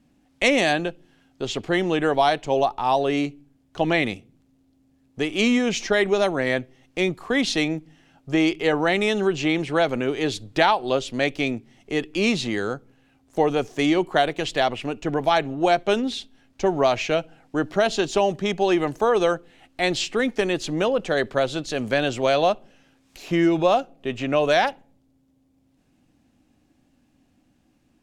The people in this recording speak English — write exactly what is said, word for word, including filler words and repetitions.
and the supreme leader of Ayatollah Ali Khamenei. The E U's trade with Iran, increasing the Iranian regime's revenue, is doubtless making it easier for the theocratic establishment to provide weapons to Russia, repress its own people even further, and strengthen its military presence in Venezuela, Cuba. Did you know that?